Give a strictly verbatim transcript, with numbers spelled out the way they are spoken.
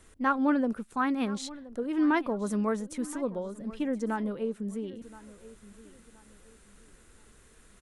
Not one of them could fly an inch, though even Michael was in words of two syllables, and Peter did not know A from Z.